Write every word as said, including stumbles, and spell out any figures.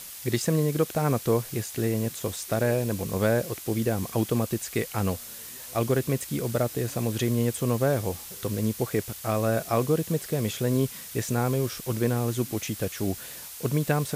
Když se mě někdo ptá na to, jestli je něco staré nebo nové, odpovídám automaticky ano. Algoritmický obrat je samozřejmě něco nového, o tom není pochyb, ale algoritmické myšlení je s námi už od vynálezu počítačů. Odmítám se